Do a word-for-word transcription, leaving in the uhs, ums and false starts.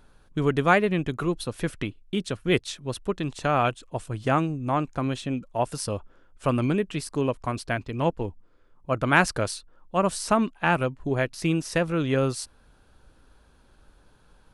We were divided into groups of fifty, each of which was put in charge of a young non-commissioned officer from the military school of Constantinople, or Damascus, or of some Arab who had seen several years